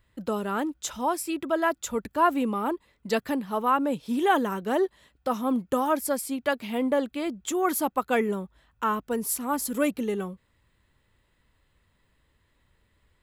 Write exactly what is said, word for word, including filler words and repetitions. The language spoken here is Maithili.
दौड़ान छओ सीटवला छोटका विमान जखन हवामे हिलय लागल तऽ हम डरसँ सीटक हैंडलकेँ जोरसँ पकड़लहुँ आ अपन साँस रोकि लेलहुँ।